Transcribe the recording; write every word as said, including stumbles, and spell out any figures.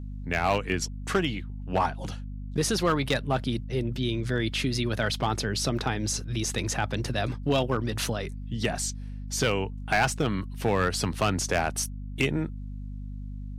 now is pretty wild. This is where we get lucky in being very choosy with our sponsors. Sometimes these things happen to them while we're mid-flight. Yes. So I asked them for some fun stats. In